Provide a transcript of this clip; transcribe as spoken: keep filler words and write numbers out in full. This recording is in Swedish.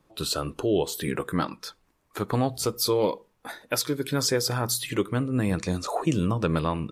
statusen på styrdokument. För på något sätt så, jag skulle väl kunna säga så här att styrdokumenten är egentligen skillnaden mellan